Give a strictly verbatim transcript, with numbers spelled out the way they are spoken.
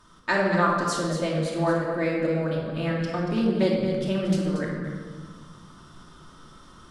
Adam knocked at Sven's door at the grave of the morning, and, on being bidden, came into the room.